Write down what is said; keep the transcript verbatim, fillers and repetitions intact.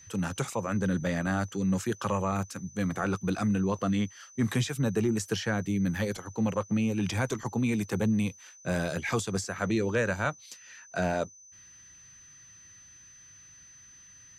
أنها تحفظ عندنا البيانات، وأنه في قرارات بما يتعلق بالأمن الوطني. يمكن شفنا دليل استرشادي من هيئة الحكومة الرقمية للجهات الحكومية لتبني الحوسبة السحابية وغيرها.